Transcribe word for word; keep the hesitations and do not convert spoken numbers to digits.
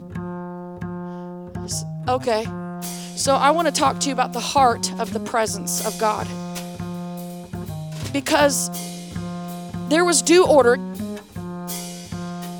Okay. So I want to talk to you about the heart of the presence of God. Because there was due order.